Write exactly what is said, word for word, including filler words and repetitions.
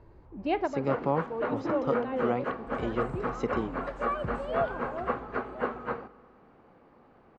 Singapore was the third-ranked Asian city.